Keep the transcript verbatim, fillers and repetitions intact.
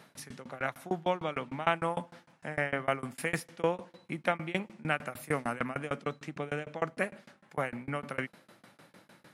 Se tocará fútbol, balonmano, eh, baloncesto y también natación, además de otros tipos de deportes, pues no tradicionales.